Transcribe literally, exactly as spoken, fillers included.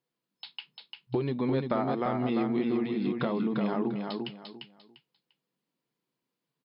Onígun mẹ́ta alámì ewé lórí ìka olómi aró.